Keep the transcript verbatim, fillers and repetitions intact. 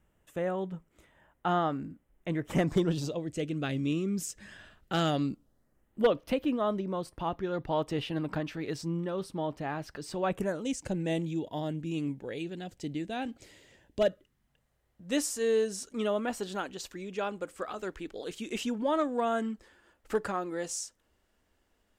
failed, um, and your campaign was just overtaken by memes. Um, look, taking on the most popular politician in the country is no small task, so I can at least commend you on being brave enough to do that. But this is, you know, a message not just for you, John, but for other people. If you if you want to run for Congress,